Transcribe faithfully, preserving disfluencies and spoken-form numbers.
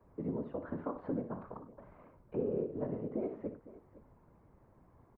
Une émotion très forte se met parfois. Et la vérité, c'est que